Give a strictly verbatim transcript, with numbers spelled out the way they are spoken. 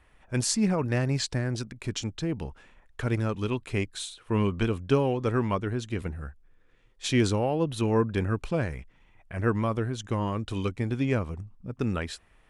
and see how Nanny stands at the kitchen table, cutting out little cakes from a bit of dough that her mother has given her. She is all absorbed in her play, and her mother has gone to look into the oven at the nice